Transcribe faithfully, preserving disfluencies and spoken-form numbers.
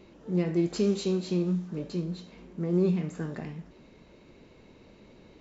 ya they change change change may change many handsome guy